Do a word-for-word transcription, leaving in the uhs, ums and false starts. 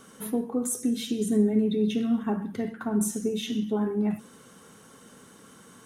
Focal species in many regional habitat conservation planning efforts.